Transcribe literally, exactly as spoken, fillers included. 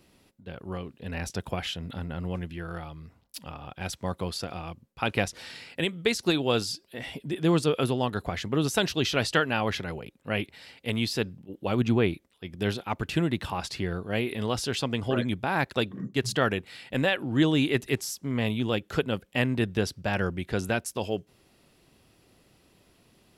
that wrote and asked a question on, on one of your um, uh, Ask Marcos uh, podcasts, and it basically was there was a, it was a longer question, but it was essentially, should I start now or should I wait, right? And you said, why would you wait? Like, there's opportunity cost here, right? Unless there's something holding right. you back, like, get started. And that really, it, it's man, you like couldn't have ended this better, because that's the whole